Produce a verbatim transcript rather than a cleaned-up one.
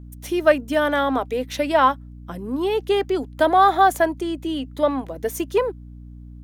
अस्थिवैद्यानाम् अपेक्षया अन्ये केऽपि उत्तमाः सन्तीति त्वं वदसि किम्?